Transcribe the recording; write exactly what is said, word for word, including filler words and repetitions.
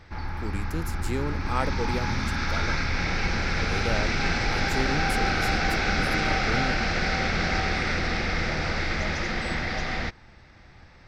कुडींतच जेवन आड पडया म्हूण चिंत्तालों, पळयल्यार आमचें रूम सर्विसींतचें उजवाड पडून गेलें.